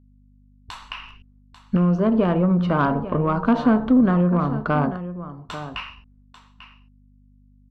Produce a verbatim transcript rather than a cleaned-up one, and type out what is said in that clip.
nooza ryari omu kyaro orwakashatu nari orwa mukaaga.